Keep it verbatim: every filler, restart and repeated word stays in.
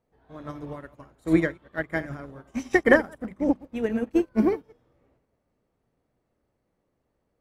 one on the water clock. So we already, already kind of know how it works. You should check it out. It's pretty cool. You and Mookie? Mm-hmm.